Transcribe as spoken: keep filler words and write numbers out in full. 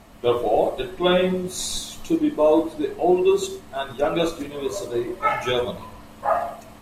Therefore, it claims to be both the oldest and youngest university in Germany.